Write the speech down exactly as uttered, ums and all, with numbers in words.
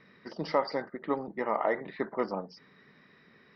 Wissenschaftsentwicklung ihre eigentliche Brisanz.